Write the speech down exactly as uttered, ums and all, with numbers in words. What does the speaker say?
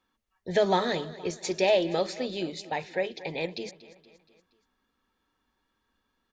The line is today mostly used by freight and empty